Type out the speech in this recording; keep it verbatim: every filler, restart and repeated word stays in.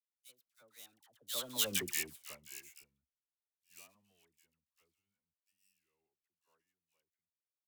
Program at the Bill and Melinda Gates Foundation. John Mulligan, President and C E O of the Guardian Life